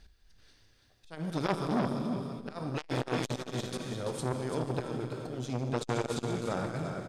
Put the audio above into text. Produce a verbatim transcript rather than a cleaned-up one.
Zij moeten wel geloven. Daarom bleven ze in het hoofd. Dan je ook dat kon zien dat ze het waren.